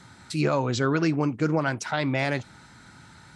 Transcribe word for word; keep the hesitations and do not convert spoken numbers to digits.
S E O? Is there really one good one on time management?